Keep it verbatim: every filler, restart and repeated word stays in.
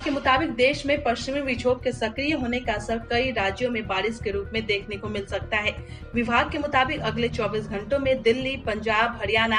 के मुताबिक देश में पश्चिमी विक्षोभ के सक्रिय होने का असर कई राज्यों में बारिश के रूप में देखने को मिल सकता है। विभाग के मुताबिक अगले चौबीस घंटों में दिल्ली, पंजाब, हरियाणा,